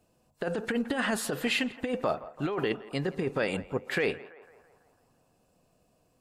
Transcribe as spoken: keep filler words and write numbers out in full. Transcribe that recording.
that the printer has sufficient paper loaded in the paper input tray.